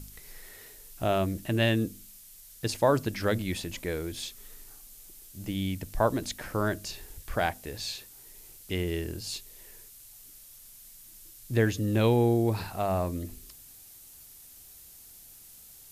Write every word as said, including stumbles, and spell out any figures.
Um, and then as far as the drug usage goes, the department's current practice is there's no um,